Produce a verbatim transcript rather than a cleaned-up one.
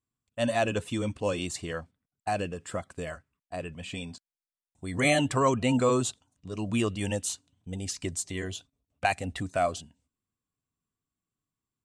and added a few employees here, added a truck there, added machines. We ran Toro Dingos, little wheeled units, mini skid steers, back in two thousand.